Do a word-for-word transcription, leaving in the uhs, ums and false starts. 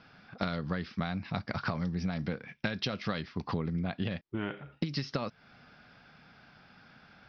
uh, Rafe man. I, I can't remember his name, but uh, Judge Rafe, we'll call him that. Yeah. yeah. He just starts